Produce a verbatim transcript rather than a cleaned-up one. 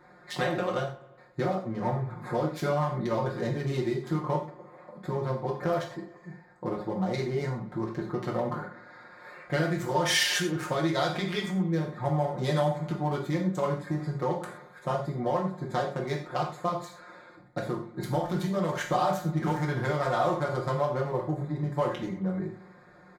Geschneit, oder? Ja, wir haben voriges Jahr am Jahresende die Idee dazu gehabt, zu unserem Podcast. Oder das war meine Idee und du hast das Gott sei Dank relativ rasch freudig aufgegriffen. Wir haben am Jänner angefangen zu produzieren, jetzt alle vierzehn Tage, zwanzig Mal, die Zeit vergeht ratzfatz. Also es macht uns immer noch Spaß und ich hoffe den Hörern auch, also wenn wir hoffentlich nicht falsch liegen damit.